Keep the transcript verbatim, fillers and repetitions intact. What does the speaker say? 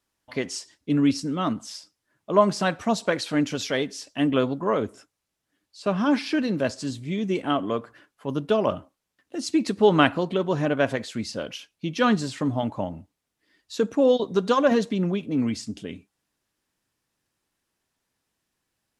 markets in recent months, alongside prospects for interest rates and global growth. So how should investors view the outlook for the dollar? Let's speak to Paul Mackel, Global Head of F X Research. He joins us from Hong Kong. So Paul, the dollar has been weakening recently.